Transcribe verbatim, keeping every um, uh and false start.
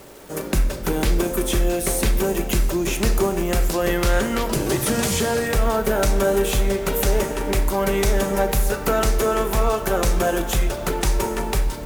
به کوچه حسی داری که گوش میکنی حرفای منو میتونی شبیه آدم نداشی فکر میکنی اینقدر ستاره داره واقعا برای چی